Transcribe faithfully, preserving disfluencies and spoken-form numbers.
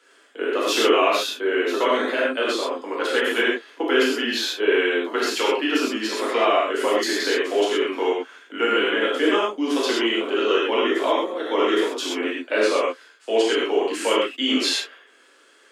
Øh, der forsøger Lars, øh, så godt han kan, altså, og med respekt for det, på bedste vis, øh, på bedste Jordan Peterson-vis, at forklare øh, Folketingssalen forskellen på løn mellem mænd og kvinder, ud fra teorien, og det der hedder equality of outcome og equality of opportunity. Altså forskellen på at give folk ens